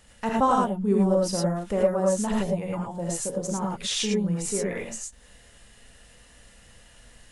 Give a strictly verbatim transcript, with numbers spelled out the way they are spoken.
At bottom, we will observe there was nothing in all this that was not extremely serious.